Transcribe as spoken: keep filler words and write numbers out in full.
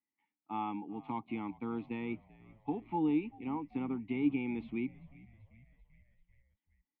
Um, we'll talk to you on Thursday. Hopefully, you know, it's another day game this week.